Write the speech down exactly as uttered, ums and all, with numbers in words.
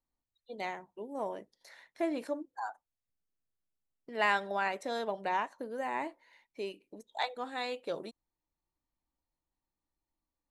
Như nào, đúng rồi. Thế thì không là ngoài chơi bóng đá các thứ ra ấy, thì anh có hay, kiểu, đi